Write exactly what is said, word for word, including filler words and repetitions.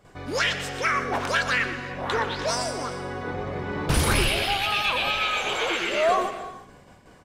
Let's go get him! Good